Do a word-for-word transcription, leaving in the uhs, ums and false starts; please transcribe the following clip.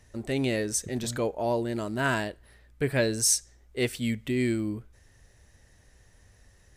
thing is and just go all in on that, because if you do